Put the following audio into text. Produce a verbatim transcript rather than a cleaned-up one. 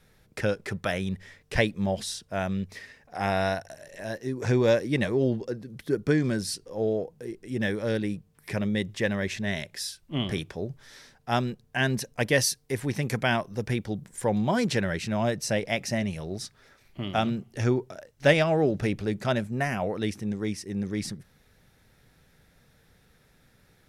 Kurt Cobain, Kate Moss, um, uh, uh, who are, you know, all boomers or, you know, early kind of mid-Generation X mm. people. Um, and I guess if we think about the people from my generation, I'd say Xennials, mm. um, who they are all people who kind of now, or at least in the, rec- in the recent